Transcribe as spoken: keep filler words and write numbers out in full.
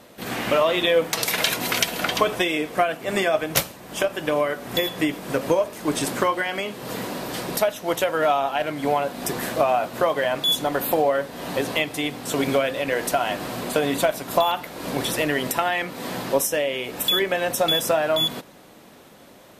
But all you do is put the product in the oven, shut the door, hit the, the book, which is programming, touch whichever uh, item you want it to uh, program. So number four is empty, so we can go ahead and enter a time. So then you touch the clock, which is entering time. We'll say three minutes on this item.